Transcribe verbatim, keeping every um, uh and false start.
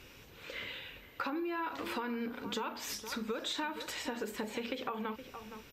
Kommen wir von Jobs zu Wirtschaft. Das ist tatsächlich auch noch